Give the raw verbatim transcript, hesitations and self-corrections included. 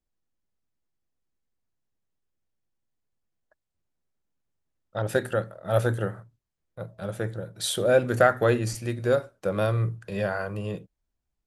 على فكرة على فكرة على فكرة السؤال بتاع كويس ليك ده تمام يعني.